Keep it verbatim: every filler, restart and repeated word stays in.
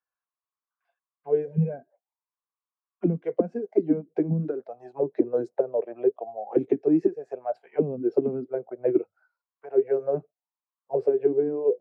Pues mira, lo que pasa es que yo tengo un daltonismo que no es tan horrible como el que tú dices es el más feo, donde solo ves blanco y negro, pero yo no. O sea, yo veo